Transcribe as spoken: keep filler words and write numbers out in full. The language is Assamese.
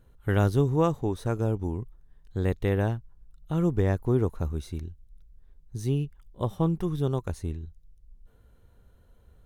ৰাজহুৱা শৌচাগাৰবোৰ লেতেৰা আৰু বেয়াকৈ ৰখা হৈছিল, যি অসন্তোষজনক আছিল।